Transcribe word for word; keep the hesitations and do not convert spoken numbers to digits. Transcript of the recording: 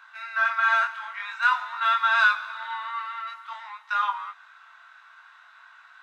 إنما تجزون ما كنتم تعملون.